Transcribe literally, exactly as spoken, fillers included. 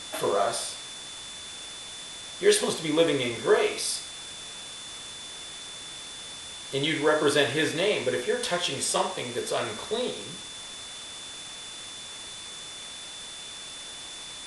for us. You're supposed to be living in grace. And you'd represent his name. But if you're touching something that's unclean,